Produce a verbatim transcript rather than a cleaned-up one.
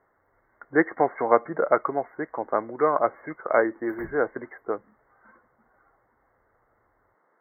L'expansion rapide a commencé quand un moulin à sucre a été érigé à Felixton.